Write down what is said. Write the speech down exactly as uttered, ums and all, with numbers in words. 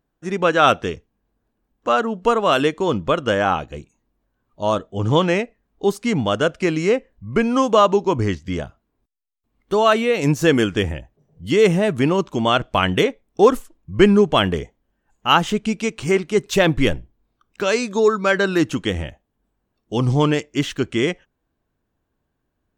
हाजिरी बजाते, पर ऊपर वाले को उन पर दया आ गई और उन्होंने उसकी मदद के लिए बिन्नू बाबू को भेज दिया। तो आइए इनसे मिलते हैं। ये हैं विनोद कुमार पांडे उर्फ बिन्नू पांडे, आशिकी के खेल के चैंपियन, कई गोल्ड मेडल ले चुके हैं। उन्होंने इश्क के